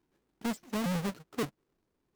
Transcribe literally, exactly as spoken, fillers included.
This is how to cook.